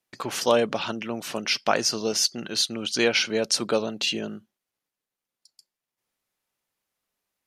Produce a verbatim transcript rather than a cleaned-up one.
Die risikofreie Behandlung von Speiseresten ist nur sehr schwer zu garantieren.